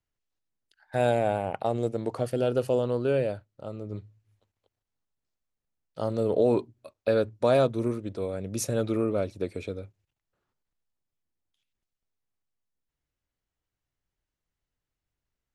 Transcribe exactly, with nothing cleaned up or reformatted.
He, anladım. Bu kafelerde falan oluyor ya. Anladım. Anladım. O evet bayağı durur bir de o. Hani bir sene durur belki de köşede.